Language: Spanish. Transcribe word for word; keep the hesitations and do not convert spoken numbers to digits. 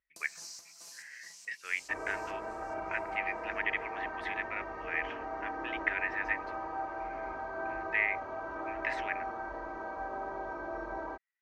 bueno, estoy intentando adquirir la mayor información posible para poder aplicar ese acento. ¿Cómo te, cómo te suena?